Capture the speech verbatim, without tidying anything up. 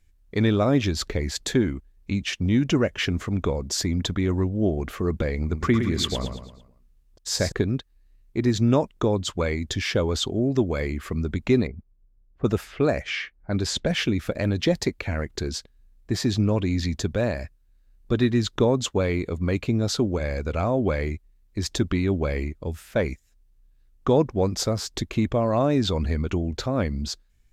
In Elijah's case, too, each new direction from God seemed to be a reward for obeying the previous, previous one. one. Second, it is not God's way to show us all the way from the beginning. For the flesh, and especially for energetic characters, this is not easy to bear. But it is God's way of making us aware that our way is to be a way of faith. God wants us to keep our eyes on Him at all times,